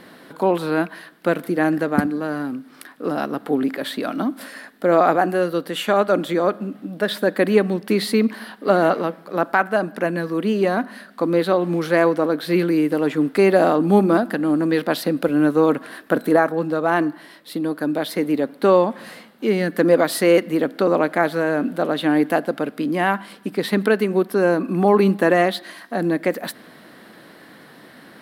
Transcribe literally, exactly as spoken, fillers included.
colze per tirar endavant la, la, la publicació. No? Però, a banda de tot això, doncs, jo destacaria moltíssim la, la, la part d'emprenedoria, com és el Museu de l'Exili de la Jonquera, el MUMA, que no només va ser emprenedor per tirar-lo endavant, sinó que en va ser director, i també va ser director de la Casa de la Generalitat de Perpinyà i que sempre ha tingut molt interès en aquest...